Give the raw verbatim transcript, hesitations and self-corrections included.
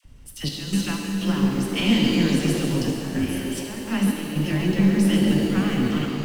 To showstop flowers and irresistible desserts, start by saving thirty-three percent with Prime on